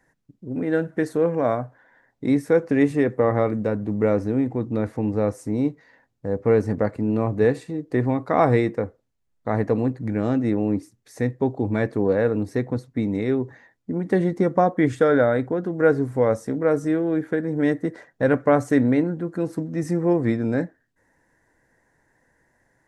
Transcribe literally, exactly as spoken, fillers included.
Um milhão de pessoas lá. Isso é triste para a realidade do Brasil, enquanto nós fomos assim. Eh, por exemplo, aqui no Nordeste teve uma carreta, carreta muito grande, uns cento e poucos metros era, não sei quantos pneus, e muita gente ia para a pista olhar. Enquanto o Brasil for assim, o Brasil, infelizmente, era para ser menos do que um subdesenvolvido, né?